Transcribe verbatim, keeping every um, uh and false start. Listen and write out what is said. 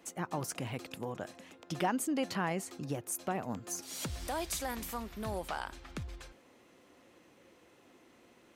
als er ausgeheckt wurde. Die ganzen Details jetzt bei uns. Deutschlandfunk Nova.